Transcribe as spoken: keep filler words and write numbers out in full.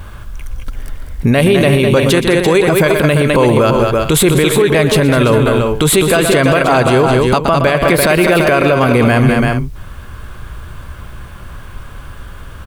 ਨਹੀਂ ਨਹੀਂ, ਬੱਚੇ ਤੇ ਕੋਈ ਇਫੈਕਟ ਨਹੀਂ ਪਊਗਾ, ਤੁਸੀਂ ਬਿਲਕੁਲ ਟੈਨਸ਼ਨ ਨਾ ਲਓ। ਤੁਸੀਂ ਕੱਲ ਚੈਂਬਰ ਆ ਜਿਓ, ਆਪਾਂ ਬੈਠ ਕੇ ਸਾਰੀ ਗੱਲ ਕਰ ਲਵਾਂਗੇ ਮੈਮ।